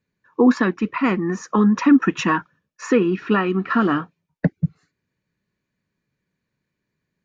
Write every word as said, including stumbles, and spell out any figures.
Also depends on temperature, see flame color.